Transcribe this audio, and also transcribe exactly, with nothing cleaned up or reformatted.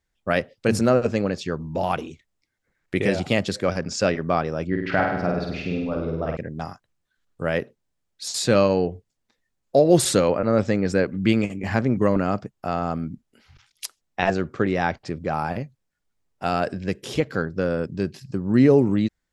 right? But it's another thing when it's your body, because yeah. you can't just go ahead and sell your body. Like you're trapped inside this machine, whether you like it or not, right? So also another thing is that being, having grown up um, as a pretty active guy, uh, the kicker, the, the, the real reason